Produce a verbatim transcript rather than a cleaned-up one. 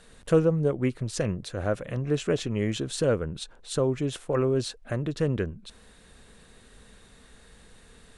Tell them that we consent to have endless retinues of servants, soldiers, followers, and attendants.